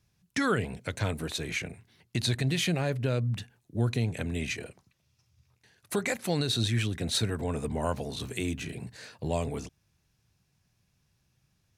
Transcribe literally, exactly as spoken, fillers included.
during a conversation. It's a condition I've dubbed working amnesia. Forgetfulness is usually considered one of the marvels of aging, along with